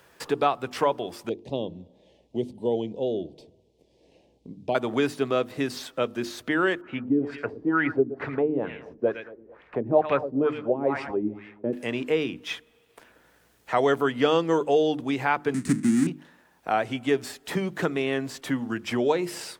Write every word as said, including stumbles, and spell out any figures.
about the troubles that come with growing old. By the wisdom of his of the Spirit, he gives a series of commands that can help us live wisely at any age. However young or old we happen to be, uh, he gives two commands to rejoice